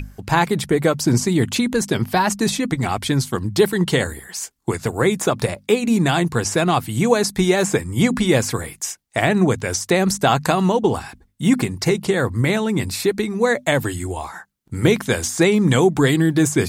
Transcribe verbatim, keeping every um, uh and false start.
Package pickups and see your cheapest and fastest shipping options from different carriers, with rates up to eighty-nine percent off U S P S and U P S rates. And with the Stamps dot com mobile app, you can take care of mailing and shipping wherever you are. Make the same no-brainer decision